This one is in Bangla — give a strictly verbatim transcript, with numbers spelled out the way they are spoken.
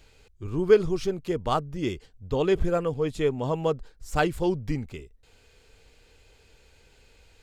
রুবেল হোসেনকে বাদ দিয়ে দলে ফেরানো হয়েছে মোহাম্মদ সাইফউদ্দিনকে